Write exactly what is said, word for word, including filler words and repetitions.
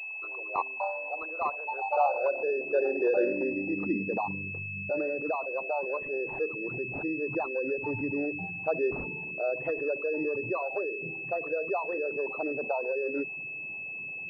很重要。咱们知道这是十二国这这里列的一一体，对吧？咱们也知道这个保罗是实体是亲自见过耶稣基督，他就呃开始了哥林多的教会，开始了教会的时候，可能是保罗有力。